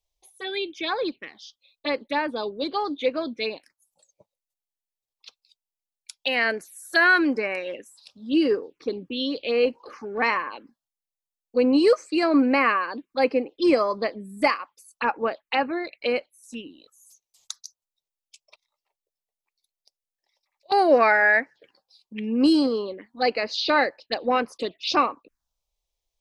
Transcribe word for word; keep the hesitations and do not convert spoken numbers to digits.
silly jellyfish that does a wiggle jiggle dance. And some days you can be a crab. When you feel mad, like an eel that zaps at whatever it sees. Or mean, like a shark that wants to chomp